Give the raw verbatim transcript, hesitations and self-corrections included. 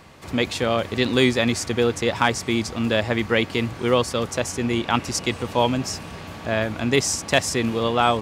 to make sure it didn't lose any stability at high speeds under heavy braking. We're also testing the anti-skid performance, um, and this testing will allow